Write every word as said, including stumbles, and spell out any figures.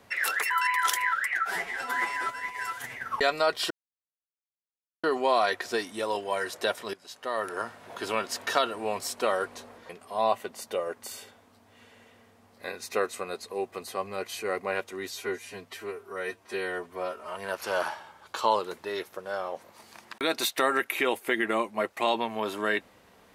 Yeah, I'm not sure. Sure why, because that yellow wire is definitely the starter, because when it's cut it won't start, and off it starts, and it starts when it's open, so I'm not sure. I might have to research into it right there, but I'm going to have to call it a day for now. I got the starter kill figured out. My problem was right